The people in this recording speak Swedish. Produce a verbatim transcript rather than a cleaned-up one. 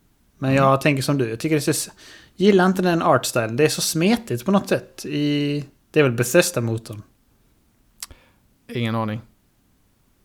Men jag mm. tänker som du. Jag tycker det ser, gillar inte den artstylen. Det är så smetigt på något sätt. I, det är väl Bethesda-motorn. Ingen aning.